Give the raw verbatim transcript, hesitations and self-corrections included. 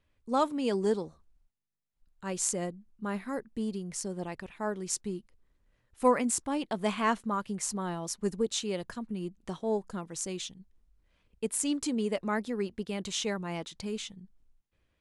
"Love me a little," I said, my heart beating so that I could hardly speak. For in spite of the half-mocking smiles with which she had accompanied the whole conversation, it seemed to me that Marguerite began to share my agitation.